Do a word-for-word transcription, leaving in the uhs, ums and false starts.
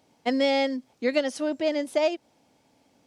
And then you're going to swoop in and say,